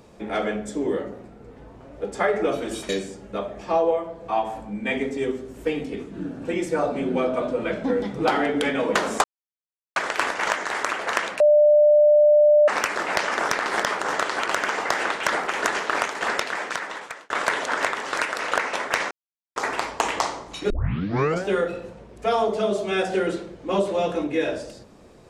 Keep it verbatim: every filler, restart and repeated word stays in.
Aventura. The title of it is The Power of Negative Thinking. Please help me welcome to the lecturer, Larry Benowitz. Mister fellow Toastmasters, most welcome guests.